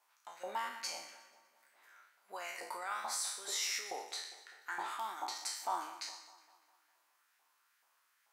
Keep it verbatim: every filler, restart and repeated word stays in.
of a mountain, where the grass was short and hard to find.